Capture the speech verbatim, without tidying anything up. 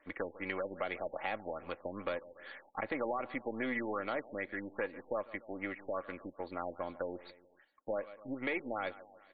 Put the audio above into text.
because you knew everybody had to have one with them. But I think a lot of people knew you were a knife maker. You said it yourself, people, you would sharpen people's knives on base. But you've made knives